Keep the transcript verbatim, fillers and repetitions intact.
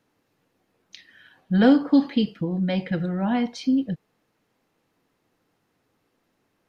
Local people make a variety of